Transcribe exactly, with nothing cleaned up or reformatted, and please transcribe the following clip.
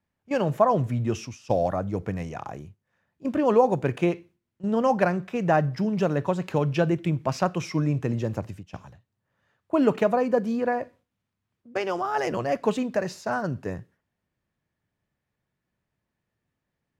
Io non farò un video su Sora di OpenAI. In primo luogo perché non ho granché da aggiungere alle cose che ho già detto in passato sull'intelligenza artificiale. Quello che avrei da dire, bene o male, non è così interessante.